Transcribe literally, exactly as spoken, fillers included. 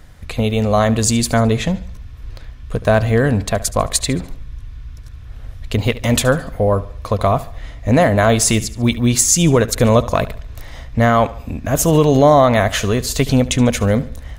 Canadian Lyme Disease Foundation. Put that here in text box two. I can hit enter or click off, and there, now you see it's we, we see what it's going to look like. Now, that's a little long actually, it's taking up too much room.